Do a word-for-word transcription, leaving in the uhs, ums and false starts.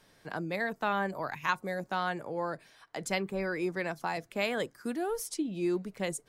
a marathon or a half marathon or a ten K or even a five K, like kudos to you, because